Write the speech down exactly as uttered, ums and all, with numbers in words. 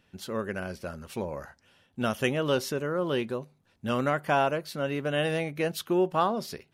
It's organized on the floor. Nothing illicit or illegal. No narcotics, not even anything against school policy.